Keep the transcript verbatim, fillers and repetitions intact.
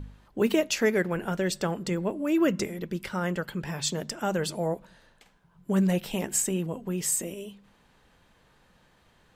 We get triggered when others don't do what we would do to be kind or compassionate to others, or when they can't see what we see.